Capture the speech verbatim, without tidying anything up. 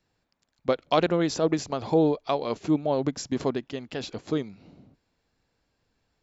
But ordinary Saudis must hold out a few more weeks before they can catch a film.